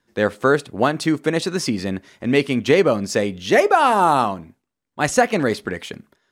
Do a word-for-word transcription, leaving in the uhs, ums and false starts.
their first one two finish of the season, and making J-Bone say, J-Bone! My second race prediction.